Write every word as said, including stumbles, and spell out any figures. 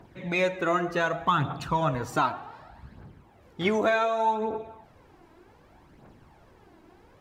બે ત્રણ ચાર પાંચ છ અને સાત. You have